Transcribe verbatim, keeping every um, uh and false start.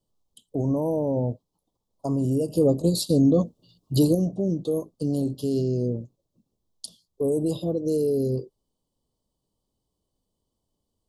uno a medida que va creciendo, llega un punto en el que puede dejar de